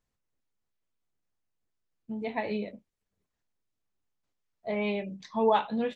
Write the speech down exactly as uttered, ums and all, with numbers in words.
دي حقيقة. آه، هو نور